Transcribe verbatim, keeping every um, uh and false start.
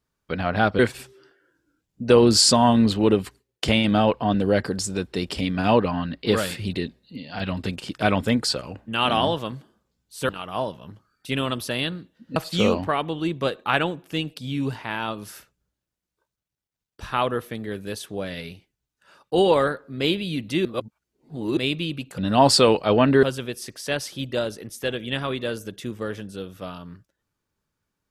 how it happened. If those songs would have came out on the records that they came out on, if right. he did, I don't think he, I don't think so. Not um, all of them, certainly not all of them. Do you know what I'm saying? A few so. probably, but I don't think you have Powderfinger this way, or maybe you do. Maybe because and also I wonder because of its success, he does instead of you know how he does the two versions of. Um,